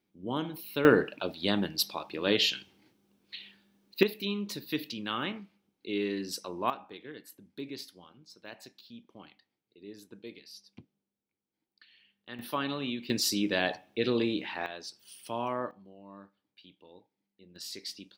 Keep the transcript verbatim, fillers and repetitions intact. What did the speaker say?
one-third of Yemen's population. fifteen to fifty-nine is a lot bigger. It's the biggest one, so that's a key point. It is the biggest. And finally, you can see that Italy has far more people in the sixty